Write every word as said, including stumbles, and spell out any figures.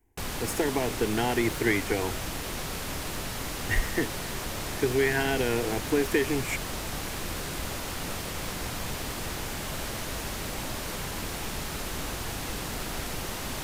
let's talk about the not E three, Joe. Because we had a, a PlayStation sh-